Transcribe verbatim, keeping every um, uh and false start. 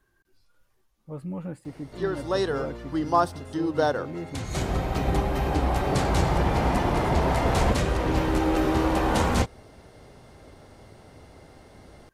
Years later, we must do better.